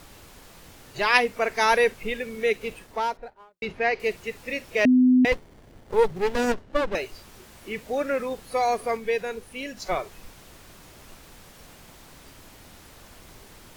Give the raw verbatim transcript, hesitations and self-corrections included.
जाहि प्रकारे फिल्म में किछु पात्र आ विषय के चित्रित कयल ओ घृणास्पद अछि। ई पूर्ण रूप से असंवेदनशील छल।